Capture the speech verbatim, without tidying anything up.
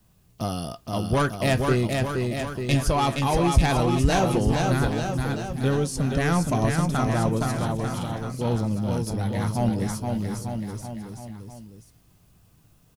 Uh, uh, work, uh, ethic, work ethic, ethic, and so I've and always so had always a level. level. Not, not, not, there was some downfalls. Sometimes I was, I was, I was, I was on the road, and I got homeless, homeless, homeless, homeless.